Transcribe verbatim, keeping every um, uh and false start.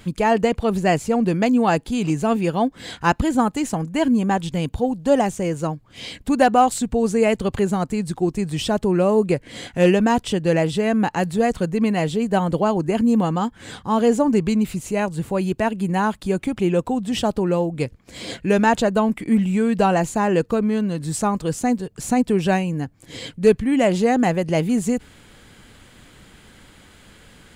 L'amicale d'improvisation de Maniwaki et les environs a présenté son dernier match d'impro de la saison. Tout d'abord supposé être présenté du côté du Château Logue, le match de la Gemme a dû être déménagé d'endroit au dernier moment en raison des bénéficiaires du foyer Père Guinard qui occupent les locaux du Château Logue. Le match a donc eu lieu dans la salle commune du centre Saint-Eugène. De plus, la Gemme avait de la visite